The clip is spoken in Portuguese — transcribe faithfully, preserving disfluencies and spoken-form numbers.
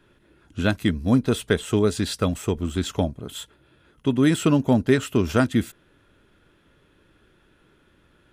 já que muitas pessoas estão sob os escombros. Tudo isso num contexto já difícil.